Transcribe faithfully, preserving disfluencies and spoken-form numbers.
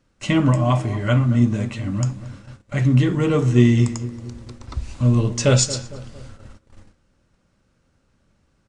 camera off of here. I don't need that camera. I can get rid of the a little test